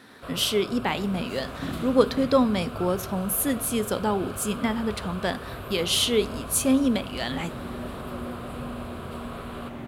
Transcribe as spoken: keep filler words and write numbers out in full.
是一百亿美元。如果推动美国从四 G 走到五 G， 那它的成本也是以千亿美元来